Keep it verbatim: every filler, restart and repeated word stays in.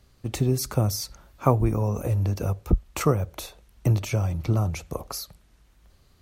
to discuss how we all ended up trapped in a giant lunchbox.